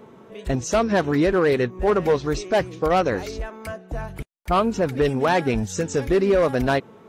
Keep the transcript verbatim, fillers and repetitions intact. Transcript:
And some have reiterated Portable's respect for others. Tongues have been wagging since a video of a night